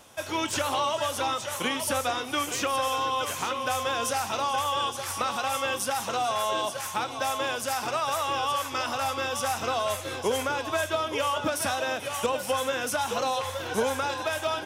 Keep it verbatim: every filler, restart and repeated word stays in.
کوچه ها بازم ریس بندون شد، همدم زهرا محرم زهرا، همدم زهرا محرم زهرا، اومد به دنیا پسر دوم زهرا، اومد به دنیا